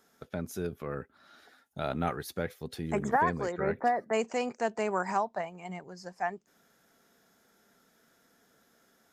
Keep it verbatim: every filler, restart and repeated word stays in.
offensive or uh, not respectful to you. Exactly. And your family, correct? They, th- they think that they were helping and it was offensive.